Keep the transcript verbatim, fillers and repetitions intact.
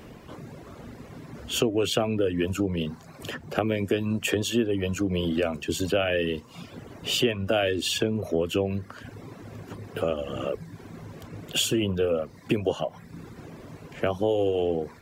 受过伤的原住民，他们跟全世界的原住民一样，就是在现代生活中，呃，适应的并不好。然后